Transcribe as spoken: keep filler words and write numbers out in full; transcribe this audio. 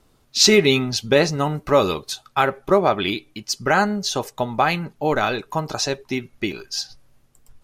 Shearing's best-known products are probably its brands of combined oral contraceptive pills.